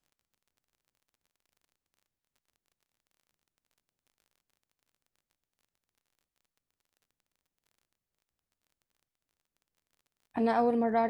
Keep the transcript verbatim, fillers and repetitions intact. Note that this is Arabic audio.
انا اول مره